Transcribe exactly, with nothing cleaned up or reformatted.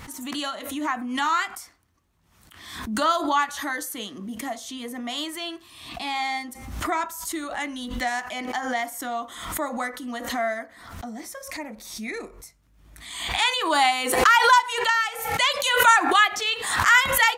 this video. If you have not, go watch her sing because she is amazing, and props to Anitta and Alesso for working with her. Alesso's kind of cute. Anyways, I love you guys. Thank you for watching. I'm Zyke.